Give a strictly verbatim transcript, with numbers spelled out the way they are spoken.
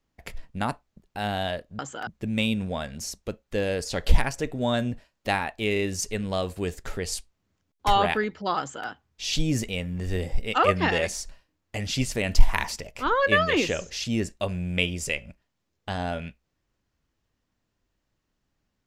not uh the main ones, but the sarcastic one that is in love with Chris Aubrey Pratt. Plaza. She's in the in okay. this, and she's fantastic oh, in nice. the show. She is amazing. Um,